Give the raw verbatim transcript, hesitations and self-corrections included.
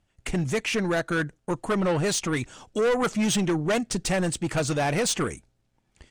conviction record, or criminal history, or refusing to rent to tenants because of that history.